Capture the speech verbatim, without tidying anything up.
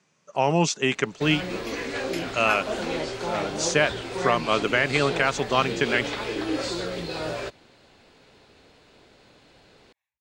almost a complete uh, uh, set from uh, the Van Halen Castle Donington nineteen